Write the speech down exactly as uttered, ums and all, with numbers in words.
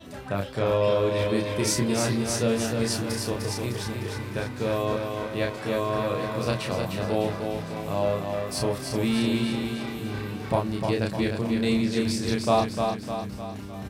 tak když by ty si měla říct nějaký smysl, co si přijde, tak jak jako začal, nebo co v tvý paměti je takový jako nejvíc, že by si řekla,